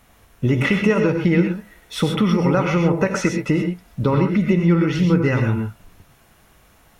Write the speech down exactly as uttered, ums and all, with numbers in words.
Les critères de Hill sont toujours largement acceptés dans l'épidémiologie moderne.